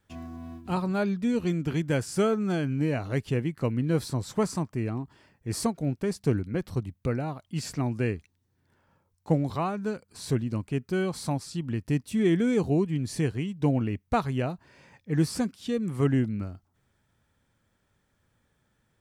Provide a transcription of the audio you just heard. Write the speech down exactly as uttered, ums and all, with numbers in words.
Arnaldur Indridason, né à Reykjavik en mille neuf cent soixante et un, est sans conteste le maître du polar islandais. Konrad, solide enquêteur, sensible et têtu, est le héros d'une série dont Les Parias est le cinquième volume.